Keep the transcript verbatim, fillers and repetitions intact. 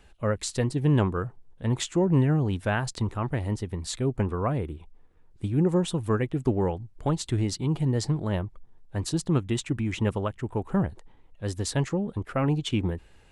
are extensive in number and extraordinarily vast and comprehensive in scope and variety, the universal verdict of the world points to his incandescent lamp and system of distribution of electrical current as the central and crowning achievement